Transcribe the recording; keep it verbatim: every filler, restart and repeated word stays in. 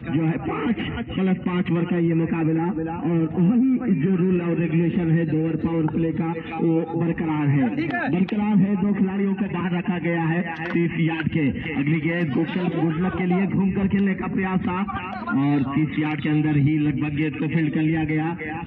जो है पांच प्लस पांच ओवर का ये मुकाबला और वही जो रूल और रेगुलेशन है दो ओवर पावर प्ले का वो बरकरार है बरकरार है दो खिलाड़ियों को बाहर रखा गया है तीस यार्ड के। अगली गेंद गुडलक के लिए घूमकर खेलने का प्रयास था और तीस यार्ड के अंदर ही लगभग गेंद को फील्ड कर लिया गया।